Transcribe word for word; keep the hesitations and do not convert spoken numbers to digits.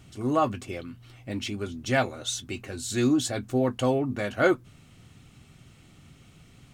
loved him, and she was jealous because Zeus had foretold that her